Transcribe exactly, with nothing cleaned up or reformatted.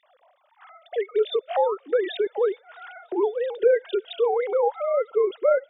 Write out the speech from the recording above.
Take this apart, basically. We'll index it so we know how it goes back